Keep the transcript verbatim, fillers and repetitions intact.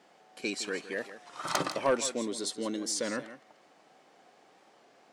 case right here. The hardest one was this one in the center.